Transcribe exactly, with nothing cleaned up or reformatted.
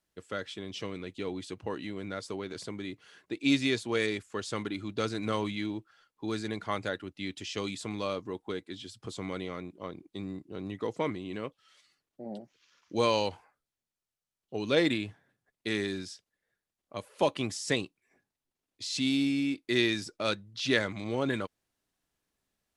affection and showing like, yo, we support you. And that's the way that somebody, the easiest way for somebody who doesn't know you, who isn't in contact with you, to show you some love real quick is just to put some money on on in on your GoFundMe, you know. Mm. Well, old lady is a fucking saint. She is a gem, one in a